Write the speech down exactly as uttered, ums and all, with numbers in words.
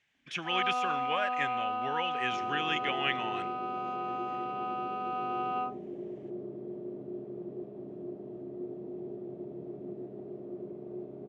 to really discern what in the world is really going on.